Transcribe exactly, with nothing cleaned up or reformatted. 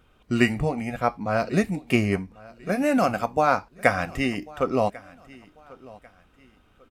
ลิงพวกนี้นะครับมาเล่นเกมและแน่นอนนะครับว่าการที่ทดลอง